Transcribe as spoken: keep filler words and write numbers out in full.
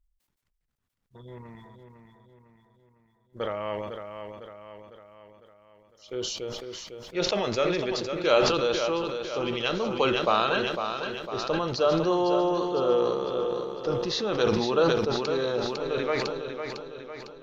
Brava, brava, brava, brava, brava. Sì, sì, sì, sì. Io sto mangiando invece più che altro adesso, sto eliminando un po' il pane e sto mangiando eh, tantissime verdure perché quando arriva il